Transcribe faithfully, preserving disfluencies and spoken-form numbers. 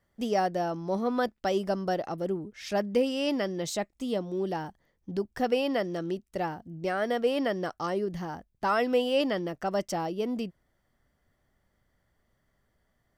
ವ್ಯಕ್ತಿಯಾದ ಮೊಹಮ್ಮದ್ ಪೈಗಂಬರ್ ಅವರು ಶ್ರದ್ಧೆಯೇ ನನ್ನ ಶಕ್ತಿಯ ಮೂಲ, ದುಃಖವೇ ನನ್ನ ಮಿತ್ರ, ಜ್ಞಾನವೇ ನನ್ನ ಆಯುಧ, ತಾಳ್ಮೆಯೇ ನನ್ನ ಕವಚ ಎಂದಿದ್ದಾರೆ.